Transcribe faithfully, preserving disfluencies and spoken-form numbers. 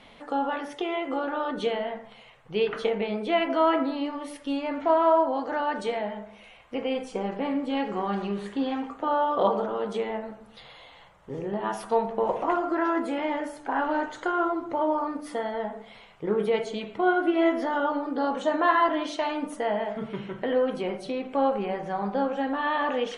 Kowalskiego rodzie, gdy cię będzie gonił z kijem po ogrodzie, gdy cię będzie gonił z kijem po ogrodzie. Z laską po ogrodzie, z pałeczką po łące, ludzie ci powiedzą, dobrze Marysieńce, ludzie ci powiedzą, dobrze Maryś.